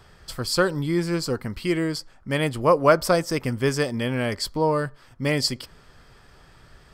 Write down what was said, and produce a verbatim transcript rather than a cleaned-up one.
For certain users or computers, manage what websites they can visit in Internet Explorer, manage security